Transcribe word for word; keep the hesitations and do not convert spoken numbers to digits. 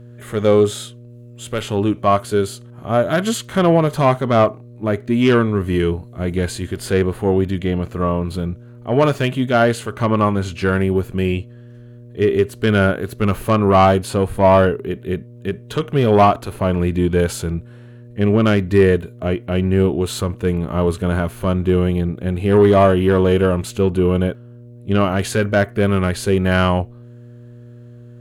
for those special loot boxes. I, I just kind of want to talk about like the year in review, I guess you could say, before we do Game of Thrones. And I want to thank you guys for coming on this journey with me. It, it's been a it's been a fun ride so far. It it it took me a lot to finally do this, and and when I did, I, I knew it was something I was going to have fun doing, and, and here we are a year later, I'm still doing it. You know, I said back then and I say now,